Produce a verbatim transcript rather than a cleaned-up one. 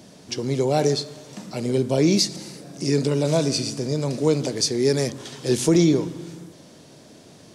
ocho mil hogares a nivel país, y dentro del análisis y teniendo en cuenta que se viene el frío,